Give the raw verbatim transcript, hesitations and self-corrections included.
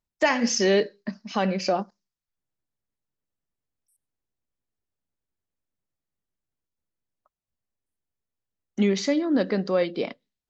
暂时，好，你说。女生用的更多一点。